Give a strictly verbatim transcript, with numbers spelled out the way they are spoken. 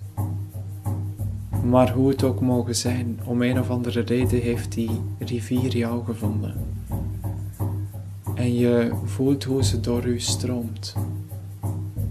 Maar hoe het ook mogen zijn, om een of andere reden heeft die rivier jou gevonden. En je voelt hoe ze door u stroomt.